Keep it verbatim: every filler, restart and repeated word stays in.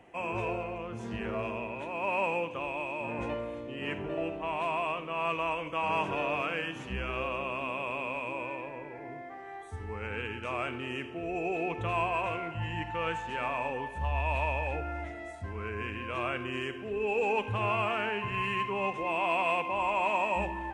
小岛也不怕那浪大海啸，虽然你不长一棵小草，虽然你不开一朵花苞。